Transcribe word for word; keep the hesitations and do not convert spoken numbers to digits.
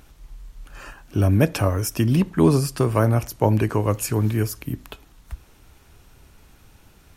Lametta ist die liebloseste Weihnachtsbaumdekoration, die es gibt.